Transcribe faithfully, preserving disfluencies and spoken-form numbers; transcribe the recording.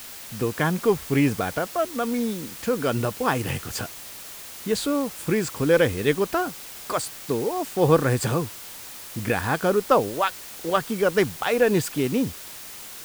दोकानको फ्रिजबाट त नमिठो गन्ध पो आइरहेको छ। यसो फ्रिज खोलेर हेरेको त कस्तो फोहोर रहेछ हौ। ग्राहकहरू त वाक वाकी गर्दै बाहिर निस्किए नि।